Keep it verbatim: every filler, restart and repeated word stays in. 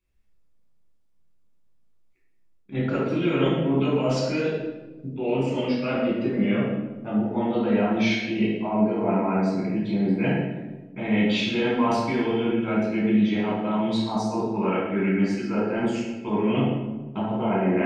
E, katılıyorum. Burada baskı doğru sonuçlar getirmiyor. Yani bu konuda da yanlış bir algı var maalesef ülkemizde. E, kişilerin baskı yoluyla düzeltilebileceği, hatta onun hastalık olarak görülmesi zaten sorunu daha da alevlendirecek.